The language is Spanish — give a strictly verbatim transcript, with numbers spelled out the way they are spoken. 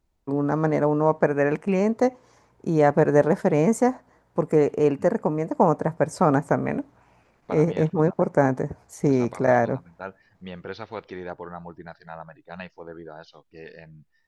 De alguna manera uno va a perder el cliente y a perder referencias porque él te recomienda con otras personas también, ¿no? Para Es, mí es es muy fundamental. importante. Esa Sí, parte es claro. fundamental. Mi empresa fue adquirida por una multinacional americana y fue debido a eso, que en,